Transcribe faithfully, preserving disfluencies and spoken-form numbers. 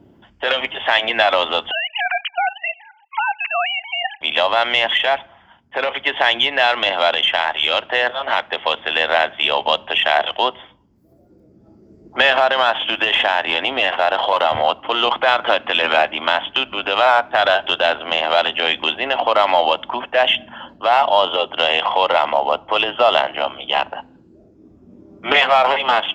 ترافیک سنگین در آزاد میلا و میخشر، ترافیک سنگین در محور شهریار تهران حد فاصله رضی‌آباد تا شهر قدس، محور مسدود شهریانی، محور خرم‌آباد پل‌لختر تا اطلاع بعدی مسدود بوده و تردد از محور جایگزین خرم‌آباد کوه دشت و آزادراه خرم‌آباد پل زال انجام می‌گردد. محورهای مسدود